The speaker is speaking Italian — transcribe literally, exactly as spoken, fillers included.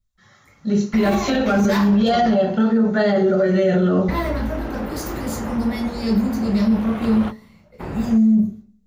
L'ispirazione quando mi esatto. viene è proprio bello vederlo. Eh, ma proprio per questo che secondo me noi adulti dobbiamo proprio in